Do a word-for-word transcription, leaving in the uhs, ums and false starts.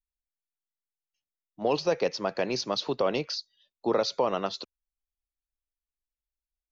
Molts d'aquests mecanismes fotònics corresponen a estructures